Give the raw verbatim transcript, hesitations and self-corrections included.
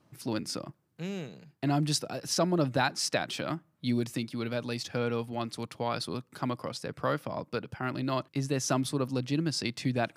influencer. Mm. And I'm just uh, someone of that stature, you would think you would have at least heard of once or twice or come across their profile, but apparently not. Is there some sort of legitimacy to that